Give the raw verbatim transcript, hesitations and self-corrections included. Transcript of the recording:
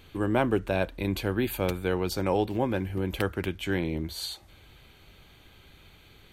remembered that in Tarifa there was an old woman who interpreted dreams.